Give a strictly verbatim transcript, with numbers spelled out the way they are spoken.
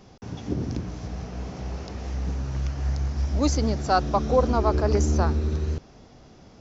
Гусеница от покорного колеса.